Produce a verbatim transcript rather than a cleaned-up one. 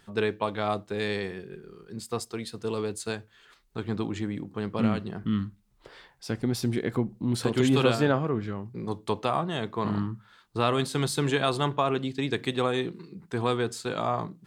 dry plakáty, Insta Stories a tyhle věci, tak mě to uživí úplně parádně. Hmm. Hmm. Já si myslím, že jako musel to jít hrozně nahoru, že jo? No totálně, jako no. Hmm. Zároveň si myslím, že já znám pár lidí, kteří taky dělají tyhle věci a